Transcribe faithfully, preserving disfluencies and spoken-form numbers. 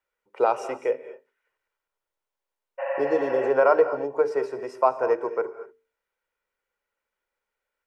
classiche. Quindi in linea generale comunque sei soddisfatta del tuo percorso?